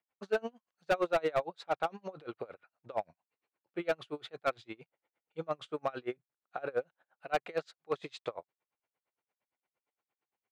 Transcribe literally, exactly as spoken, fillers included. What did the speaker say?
जों जावजायाव साथाम मडेलफोर दं, प्रियांशु चेटार्जी, हिमांशु मालिक आरो राकेश वशिष्ठ।